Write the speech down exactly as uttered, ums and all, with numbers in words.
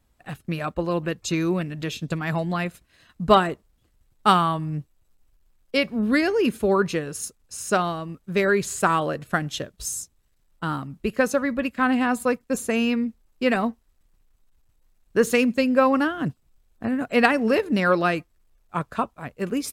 effed me up a little bit too, in addition to my home life. But um, it really forges some very solid friendships um, because everybody kind of has like the same, you know, the same thing going on. I don't know. And I live near like a couple, at least